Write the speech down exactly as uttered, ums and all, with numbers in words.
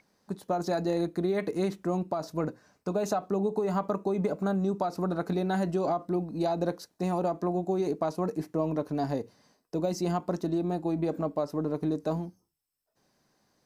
कुछ बार से आ जाएगा क्रिएट ए स्ट्रॉन्ग पासवर्ड। तो गाइस आप लोगों को यहाँ पर कोई भी अपना न्यू पासवर्ड रख लेना है जो आप लोग याद रख सकते हैं और आप लोगों को ये पासवर्ड स्ट्रॉन्ग रखना है। तो गाइस यहाँ पर चलिए मैं कोई भी अपना पासवर्ड रख लेता हूँ।